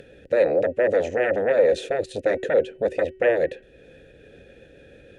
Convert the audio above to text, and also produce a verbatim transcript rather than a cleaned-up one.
Then the brothers rode away as fast as they could with his bride.